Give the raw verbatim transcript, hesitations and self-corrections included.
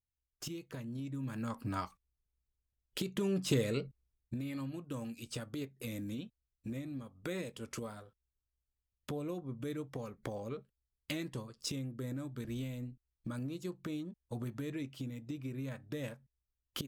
tye ka nyido manok nok. Ki tungcel nino mudong i cabit eni nen maber tutwal. Polo bedo pol pol ento ceng bene obedo ryeny ma ng'ico piny obedo i kine digri adek ki